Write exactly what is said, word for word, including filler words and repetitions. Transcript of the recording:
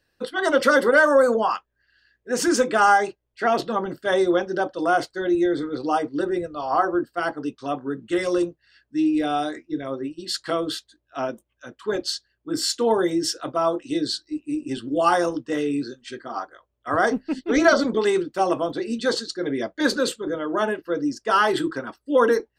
We're going to charge whatever we want. This is a guy, Charles Norman Fay, who ended up the last thirty years of his life living in the Harvard Faculty Club, regaling the, uh, you know, the East Coast uh, uh, twits with stories about his, his wild days in Chicago. All right? So he doesn't believe in telephone, so he just, it's going to be a business. We're going to run it for these guys who can afford it.